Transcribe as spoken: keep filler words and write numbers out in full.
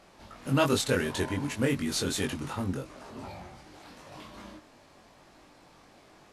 Another stereotyping which may be associated with hunger.